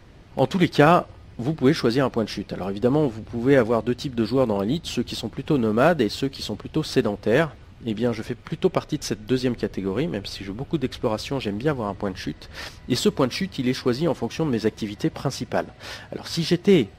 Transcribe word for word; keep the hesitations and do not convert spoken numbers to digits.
En tous les cas, vous pouvez choisir un point de chute. Alors évidemment, vous pouvez avoir deux types de joueurs dans Elite, ceux qui sont plutôt nomades et ceux qui sont plutôt sédentaires. Eh bien, je fais plutôt partie de cette deuxième catégorie, même si j'ai beaucoup d'exploration, j'aime bien avoir un point de chute. Et ce point de chute, il est choisi en fonction de mes activités principales. Alors si j'étais